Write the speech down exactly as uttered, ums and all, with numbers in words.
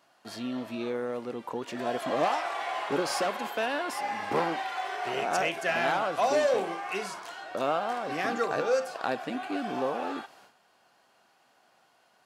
Zion Vieira, a little coach, got it from oh, little self-defense. Boom. Big uh, takedown. Oh, big. is uh, Leandro hurt? I, I think he had Lloyd.